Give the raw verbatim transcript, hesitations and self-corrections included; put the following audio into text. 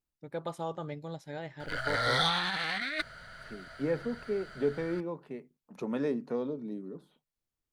Lo que ha pasado también con la saga de Harry Potter. Sí. Y eso que yo te digo que yo me leí todos los libros,